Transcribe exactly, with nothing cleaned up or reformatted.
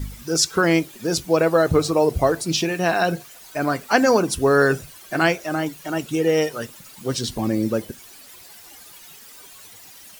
this crank, this whatever. I posted all the parts and shit it had, and like I know what it's worth, and I and I and I get it, like which is funny, like.